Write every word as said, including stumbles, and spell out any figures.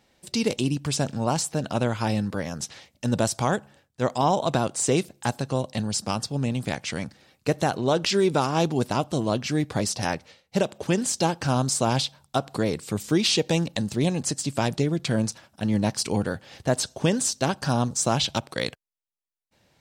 fifty to eighty percent less than other high-end brands. And the best part? They're all about safe, ethical, and responsible manufacturing. Get that luxury vibe without the luxury price tag. Hit up quince.com slash upgrade for free shipping and three sixty-five day returns on your next order. That's quince.com slash upgrade.